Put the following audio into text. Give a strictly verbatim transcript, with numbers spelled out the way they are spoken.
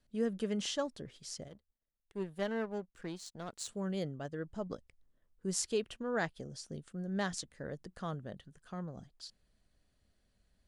You have given shelter, he said, to a venerable priest not sworn in by the Republic, who escaped miraculously from the massacre at the convent of the Carmelites.